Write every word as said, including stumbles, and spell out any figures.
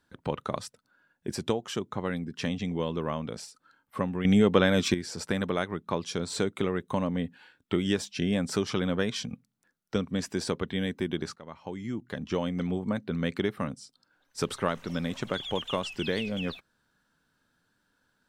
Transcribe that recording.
podcast. It's a talk show covering the changing world around us, from renewable energy, sustainable agriculture, circular economy, to E S G and social innovation. Don't miss this opportunity to discover how you can join the movement and make a difference. Subscribe to the Nature Pact podcast today on your